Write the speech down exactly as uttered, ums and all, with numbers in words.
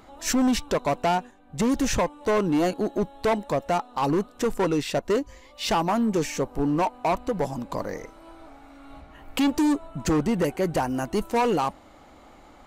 সুনিষ্ঠ কথা, যেহেতু সত্য, ন্যায় ও উত্তম কথা আলোচ্য ফলের সাথে সামঞ্জস্যপূর্ণ অর্থ বহন করে। কিন্তু যদি দেখে জান্নাতি ফল লাভ